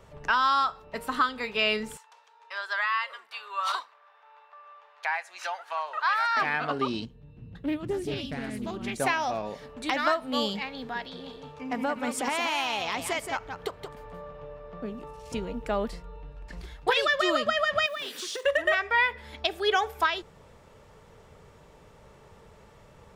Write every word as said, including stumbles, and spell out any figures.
Oh, it's the Hunger Games. It was a random duo. Guys, we don't vote. Oh. Family. What does he mean? Vote yourself. Vote. Do I not vote me. Vote anybody. I vote myself. Hey, I said no. What are you doing, goat? What wait, are you wait, doing? Wait, wait, wait, wait, wait, wait. Remember, if we don't fight